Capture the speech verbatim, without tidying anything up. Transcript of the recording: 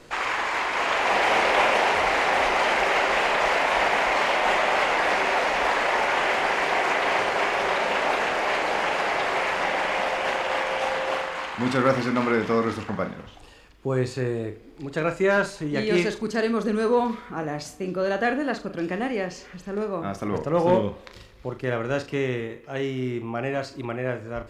Muchas gracias en nombre de todos nuestros compañeros. Pues eh, muchas gracias. Y, y aquí... os escucharemos de nuevo a las cinco de la tarde, las cuatro en Canarias. Hasta luego. Hasta luego. Hasta luego. Hasta luego. Porque la verdad es que hay maneras y maneras de dar